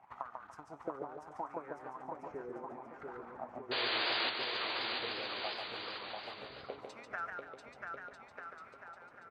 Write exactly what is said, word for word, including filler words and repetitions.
Since the last twenty years, two thousand, two thousand, two thousand.